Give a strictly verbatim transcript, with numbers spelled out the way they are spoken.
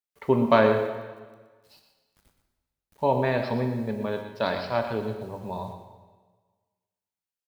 ทุนไปพ่อแม่เขาไม่มีเงินมาจ่ายค่าเทอมให้ผมหรอกหมอ